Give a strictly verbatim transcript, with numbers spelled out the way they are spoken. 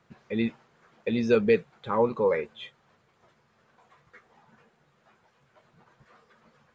Elizabethtown College.